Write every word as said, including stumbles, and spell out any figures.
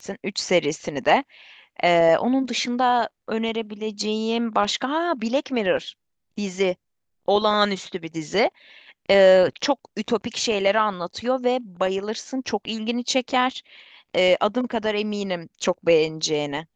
bahsettin. Üç serisini de. Ee, onun dışında önerebileceğim başka ha, Black Mirror dizi. Olağanüstü bir dizi. Ee, çok ütopik şeyleri anlatıyor ve bayılırsın. Çok ilgini çeker. Ee, adım kadar eminim çok beğeneceğine.